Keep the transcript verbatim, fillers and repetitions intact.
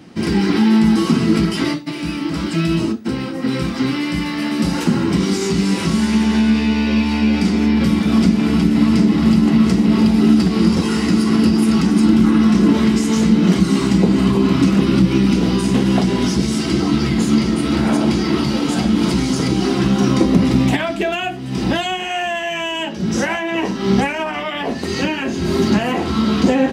Calculus!